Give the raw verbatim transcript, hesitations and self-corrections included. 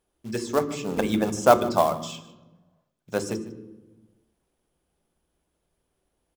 disruption, and even sabotage the system.